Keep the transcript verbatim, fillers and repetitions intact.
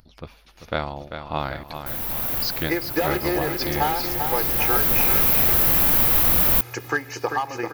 the foul hide skins. If delegated as tasked by the church to preach the homily